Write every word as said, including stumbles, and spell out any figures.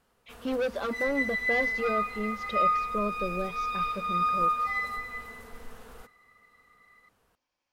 He was among the first Europeans to explore the West African coast.